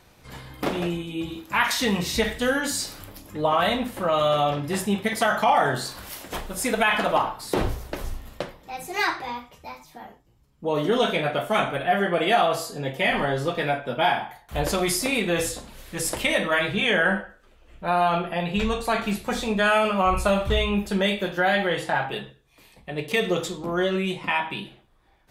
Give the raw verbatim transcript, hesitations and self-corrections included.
the Action Shifters line from Disney Pixar Cars. Let's see the back of the box. That's not back, that's front. Well, you're looking at the front, but everybody else in the camera is looking at the back. And so we see this, this kid right here, um, and he looks like he's pushing down on something to make the drag race happen. And the kid looks really happy.